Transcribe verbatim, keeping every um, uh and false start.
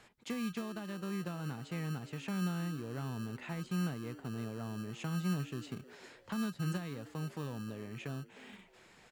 这一周大家都遇到了哪些人哪些事儿呢？有让我们开心的，也可能有让我们伤心的事情，它们的存在也丰富了我们的人生。